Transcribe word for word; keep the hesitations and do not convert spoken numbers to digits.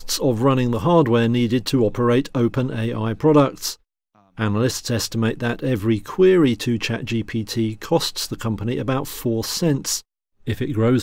of running the hardware needed to operate OpenAI products. Analysts estimate that every query to ChatGPT costs the company about four cents. If it grows